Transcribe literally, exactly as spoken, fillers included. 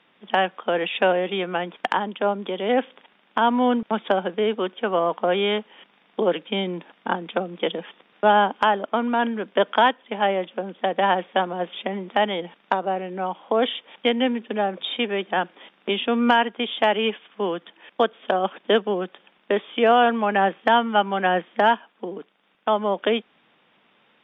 در کار شاعری من که انجام گرفت همون مصاحبه بود که با آقای گرگین انجام گرفت و الان من به قدری هیجان زده هستم از شنیدن خبر ناخوش که نمیدونم چی بگم. ایشون مردی شریف بود، خود ساخته بود، بسیار منظم و منزه بود. تا موقعی